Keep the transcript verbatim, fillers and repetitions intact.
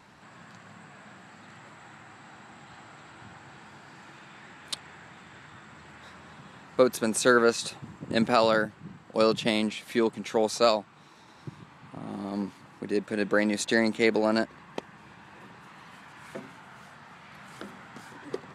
Boat's been serviced, impeller, oil change, fuel control cell. Um, we did put a brand new steering cable in it.